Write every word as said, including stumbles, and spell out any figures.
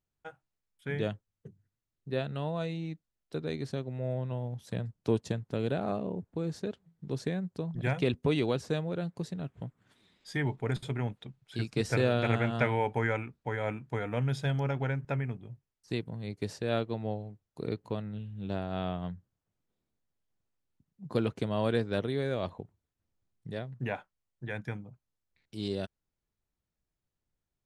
Sí. Ya, ya no hay, trata de que sea como unos ciento ochenta grados, puede ser, doscientos. Es ¿Ya? que el pollo igual se demora en cocinar, po. Sí, pues por eso pregunto. Si Y que de, de repente sea, hago pollo al, pollo al, pollo al horno y se demora cuarenta minutos. sí, pues, y que sea como eh, con la, con los quemadores de arriba y de abajo, ¿ya? Ya, ya entiendo. Y